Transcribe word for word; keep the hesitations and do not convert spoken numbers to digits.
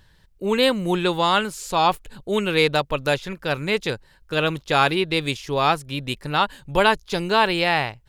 उ'नें मुल्लवान साफ्ट हुनरै दा प्रदर्शन करने च कर्मचारियें दे विश्वास गी दिक्खना बड़ा चंगा रेहा ऐ।